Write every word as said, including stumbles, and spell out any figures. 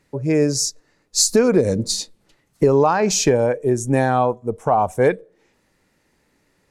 His student, Elisha, is now the prophet.